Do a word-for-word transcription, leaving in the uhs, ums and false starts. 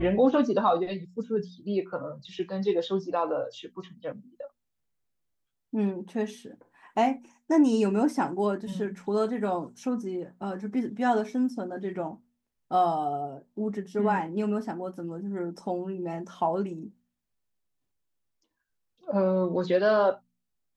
人工收集的话，我觉得你付出的体力可能就是跟这个收集到的是不成正比的。嗯，确实。哎，那你有没有想过，就是除了这种收集，呃，就必必要的生存的这种呃物质之外，嗯、你有没有想过怎么就是从里面逃离？呃，我觉得